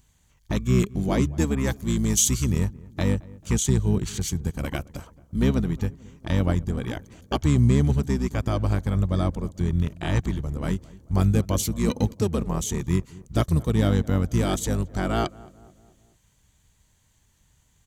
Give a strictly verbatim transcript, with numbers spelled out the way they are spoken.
ඇගේ වෛද්‍යවරියක් වීමේ සිහිනය ඇය කෙසේ හෝ ඉෂ්ට සිද්ධ කරගත්තා. මේ වන විට ඇය වෛද්‍යවරියක්. අපි මේ මොහොතේදී කතා බහ කරන්න බලාපොරොත්තු වෙන්නේ ඇය පිළිබඳවයි. මන්ද පසුගිය ඔක්තෝබර් මාසයේදී දකුණු කොරියාවේ පැවති ආසියානු පැරා